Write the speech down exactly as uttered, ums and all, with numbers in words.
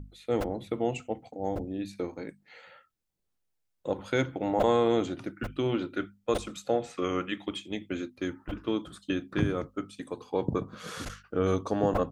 C'est bon, c'est bon, je comprends, oui, c'est vrai. Après, pour moi, j'étais plutôt, j'étais pas substance euh, nicotinique, mais j'étais plutôt tout ce qui était un peu psychotrope, euh, comme on